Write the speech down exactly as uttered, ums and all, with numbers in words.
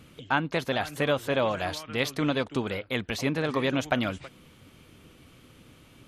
Antes de las cero cero horas de este uno de octubre, el presidente del gobierno español